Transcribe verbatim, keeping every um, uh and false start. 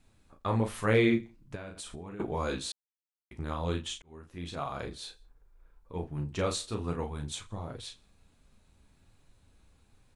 I'm afraid that's what it was, acknowledged Dorothy's eyes, opened just a little in surprise.